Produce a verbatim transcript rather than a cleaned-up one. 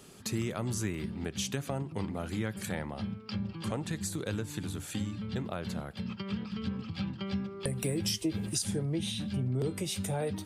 Tee am See mit Stefan und Maria Krämer. Kontextuelle Philosophie im Alltag. Geld steht, ist für mich die Möglichkeit,